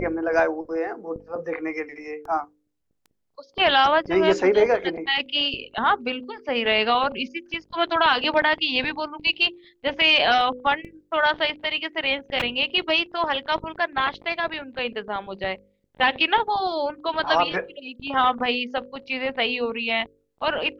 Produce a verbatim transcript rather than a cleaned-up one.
हमने लगाए हुए हैं वो सब देखने के लिए। हाँ उसके अलावा जो नहीं, है ये सही मुझे रहेगा ऐसा कि नहीं? लगता है कि हाँ बिल्कुल सही रहेगा। और इसी चीज को मैं थोड़ा आगे बढ़ा के ये भी बोलूंगी कि जैसे फंड थोड़ा सा इस तरीके से रेंज करेंगे कि भाई तो हल्का फुल्का नाश्ते का भी उनका इंतजाम हो जाए, ताकि ना वो उनको मतलब हाँ ये फिर फील रहे कि हाँ भाई सब कुछ चीजें सही हो रही हैं। और इत,